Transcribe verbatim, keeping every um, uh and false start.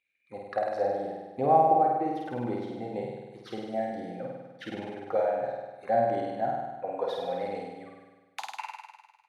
ne Tanzania. Newankubadde ekitundu ekinene ekyennyanja eno kiri mu Uganda era ng'erina omugaso munene nnyo.